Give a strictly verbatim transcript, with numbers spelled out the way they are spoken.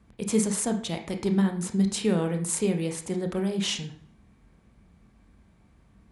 It is a subject that demands mature and serious deliberation.